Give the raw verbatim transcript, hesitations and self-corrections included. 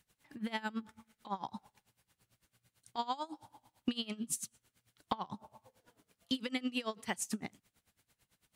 them all. All means all, even in the Old Testament.